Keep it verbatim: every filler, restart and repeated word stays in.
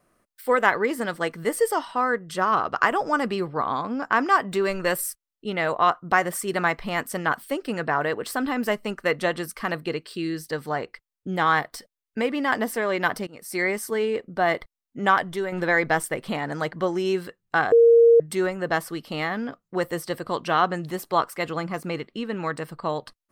for that reason of like, this is a hard job. I don't want to be wrong. I'm not doing this, you know, uh, by the seat of my pants and not thinking about it, which sometimes I think that judges kind of get accused of like not, maybe not necessarily not taking it seriously, but not doing the very best they can and like believe uh, doing the best we can with this difficult job. And this block scheduling has made it even more difficult